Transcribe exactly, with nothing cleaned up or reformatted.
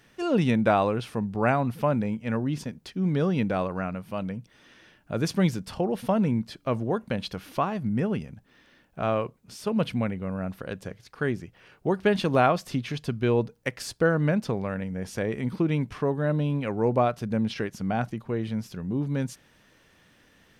million dollars from Brown Funding in a recent two million dollars round of funding. Uh, this brings the total funding to, of Workbench to five million dollars. Uh, so much money going around for EdTech. It's crazy. Workbench allows teachers to build experimental learning, they say, including programming a robot to demonstrate some math equations through movements.